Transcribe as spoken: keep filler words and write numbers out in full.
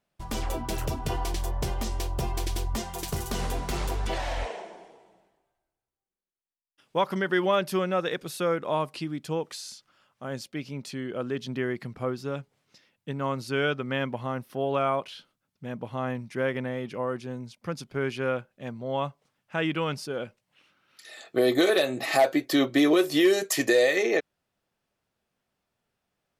Welcome everyone to another episode of Kiwi Talks. I am speaking to a legendary composer, Inon Zur, the man behind Fallout, the man behind Dragon Age Origins, Prince of Persia, and more. How you doing, sir? Very good, and happy to be with you today.